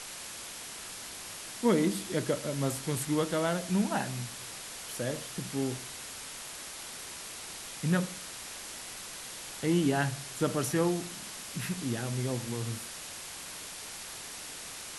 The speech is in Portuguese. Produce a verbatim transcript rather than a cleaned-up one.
Pois, mas conseguiu acabar num ano, percebes? Tipo, ainda. Aí, já, desapareceu. Já, o Miguel Veloso.